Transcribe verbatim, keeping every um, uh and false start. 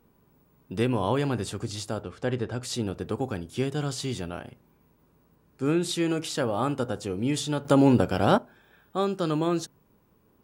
でも青山で食事した後二人でタクシーに乗ってどこかに消えたらしいじゃない。文集の記者はあんたたちを見失ったもんだから、あんたのマンション